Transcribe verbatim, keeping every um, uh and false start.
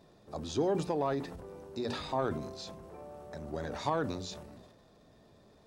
absorbs the light, it hardens. And when it hardens,